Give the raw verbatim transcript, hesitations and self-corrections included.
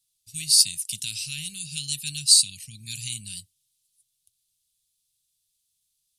Pwy sydd gyda haen o hylif ynysol rhwng yr haenau?